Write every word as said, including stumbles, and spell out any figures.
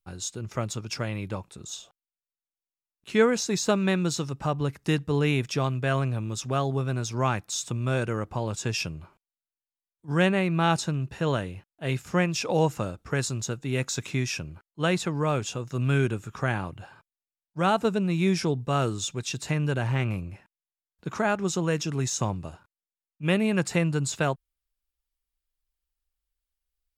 in front of the trainee doctors. Curiously, some members of the public did believe John Bellingham was well within his rights to murder a politician. René Martin Pillay, a French author present at the execution, later wrote of the mood of the crowd. Rather than the usual buzz which attended a hanging, the crowd was allegedly somber. Many in attendance felt